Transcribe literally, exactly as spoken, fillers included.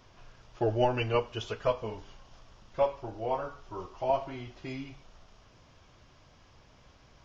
for warming up, just a cup of cup for water for coffee, tea.